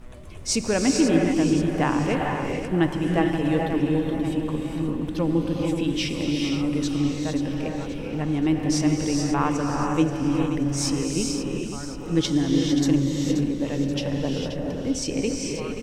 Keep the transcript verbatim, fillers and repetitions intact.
Sicuramente mi aiuta a meditare, un'attività che io trovo molto, difficol- trovo molto difficile, io non riesco a meditare perché la mia mente è sempre invasa da ventimila pensieri, invece nella meditazione mi aiuta a liberare il cervello da certi pensieri.